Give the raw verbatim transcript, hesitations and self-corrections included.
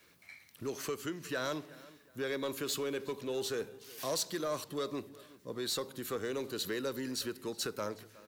Noch vor fünf Jahren wäre man für so eine Prognose ausgelacht worden, aber ich sage, die Verhöhnung des Wählerwillens wird Gott sei Dank